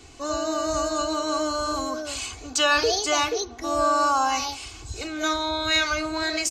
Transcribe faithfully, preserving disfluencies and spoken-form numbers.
Ooh, dirty, dirty boy. You know everyone is